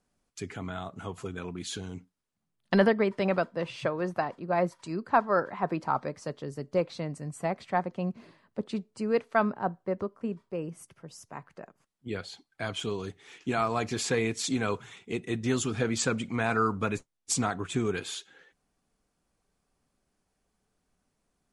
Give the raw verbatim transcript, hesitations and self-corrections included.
to come out, and hopefully that'll be soon. Another great thing about this show is that you guys do cover heavy topics such as addictions and sex trafficking, but you do it from a biblically based perspective. Yes, absolutely. Yeah, I like to say it's, you know, it, it deals with heavy subject matter, but it's, it's not gratuitous.